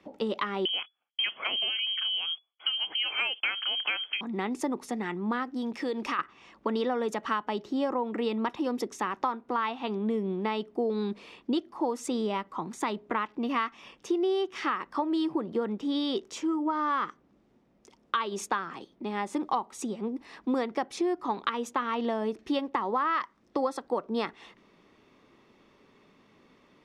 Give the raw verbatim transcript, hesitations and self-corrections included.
เอ ไอ ตอนนั้นสนุกสนานมากยิ่งขึ้นค่ะวันนี้เราเลยจะพาไปที่โรงเรียนมัธยมศึกษาตอนปลายแห่งหนึ่งในกรุงนิโคเซียของไซปรัสนะคะที่นี่ค่ะเขามีหุ่นยนต์ที่ชื่อว่าไอน์สไตน์นะคะซึ่งออกเสียงเหมือนกับชื่อของไอน์สไตน์เลยเพียงแต่ว่าตัวสะกดเนี่ย